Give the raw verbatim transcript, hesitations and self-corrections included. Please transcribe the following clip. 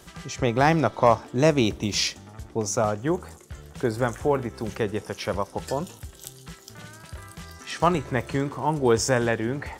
És még Lime-nak a levét is hozzáadjuk. Közben fordítunk egyet a csevapokon. És van itt nekünk angol zellerünk,